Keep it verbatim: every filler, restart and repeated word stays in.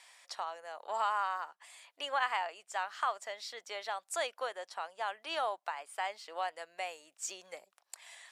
床呢，哇！另外还有一张号称世界上最贵的床要六百三十万的美金呢。